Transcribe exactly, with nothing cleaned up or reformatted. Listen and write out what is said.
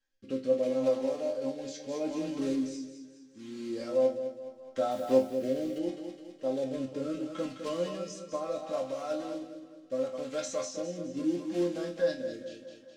Estou trabalhando agora é uma escola de inglês e ela está propondo, está levantando campanhas para trabalho, para conversação em grupo na internet.